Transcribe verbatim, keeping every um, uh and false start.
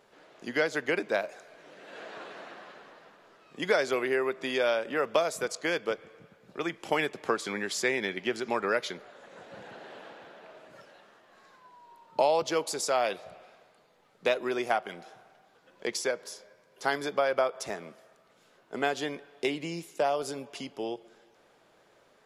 You guys are good at that. You guys over here with the, uh, you're a bus, that's good, but really point at the person when you're saying it. It gives it more direction. All jokes aside, that really happened, except times it by about ten. Imagine eighty thousand people